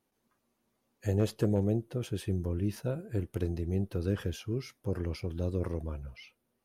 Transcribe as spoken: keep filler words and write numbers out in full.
En este momento se simboliza el prendimiento de Jesús por los soldados romanos.